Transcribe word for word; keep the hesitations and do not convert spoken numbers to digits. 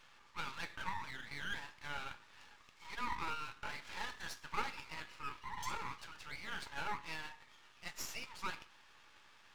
Well, Nick Collier here, and, uh, you know, uh, I've had this dividing head for, oh, I don't know, two or three years now, and it seems like